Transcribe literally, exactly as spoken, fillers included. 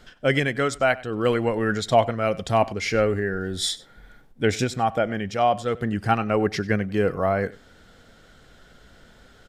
Again, it goes back to really what we were just talking about at the top of the show here is there's just not that many jobs open. You kind of know what you're going to get, right?